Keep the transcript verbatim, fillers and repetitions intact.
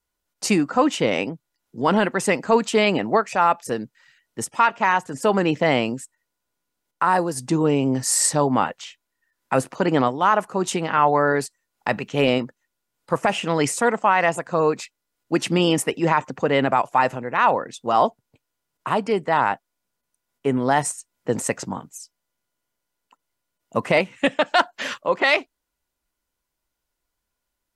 to coaching, one hundred percent coaching and workshops and this podcast and so many things, I was doing so much. I was putting in a lot of coaching hours. I became professionally certified as a coach, which means that you have to put in about five hundred hours. Well, I did that in less than six months. Okay. Okay.